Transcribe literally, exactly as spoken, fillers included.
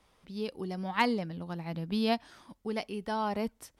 ولمعلم اللغة العربية ولإدارة